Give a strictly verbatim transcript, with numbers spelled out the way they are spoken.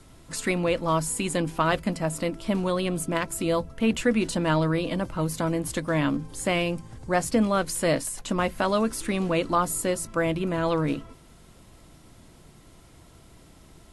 Extreme Weight Loss Season five contestant Kim Williams-Maxiel paid tribute to Mallory in a post on Instagram, saying, "Rest in love, sis. To my fellow extreme weight loss sis, Brandi Mallory.